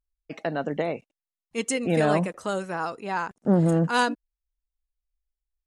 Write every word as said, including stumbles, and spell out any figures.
like another day. It didn't feel know? like a closeout. Yeah. Mm-hmm. Um,